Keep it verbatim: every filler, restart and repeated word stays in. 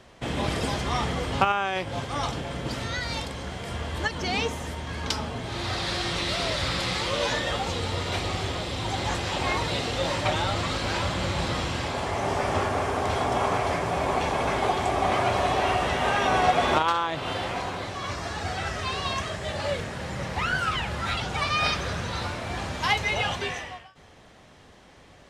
Hi. Hi. Look, Jace. Hi. Hi, video.